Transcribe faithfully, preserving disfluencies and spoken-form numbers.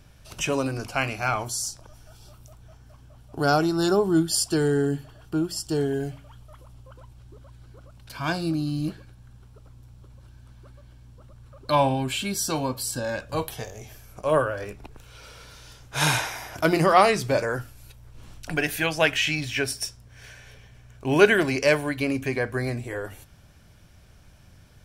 chilling in the tiny house. Rowdy little rooster, Booster. Tiny. Oh, she's so upset. Okay, alright. I mean, her eye's better, but it feels like she's just literally every guinea pig I bring in here